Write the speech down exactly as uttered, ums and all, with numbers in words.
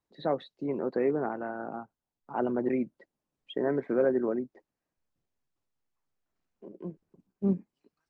تسعة وستين او تقريبا على على مدريد. مش هنعمل في بلد الوليد.